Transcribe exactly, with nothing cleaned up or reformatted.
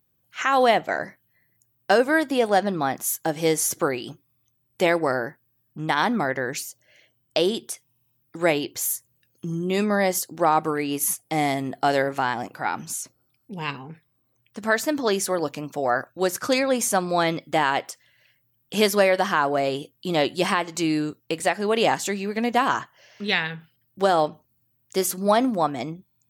However, over the eleven months of his spree, there were nine murders, eight rapes, numerous robberies, and other violent crimes. Wow. The person police were looking for was clearly someone that his way or the highway, you know, you had to do exactly what he asked or you were going to die. Yeah. Well, this one woman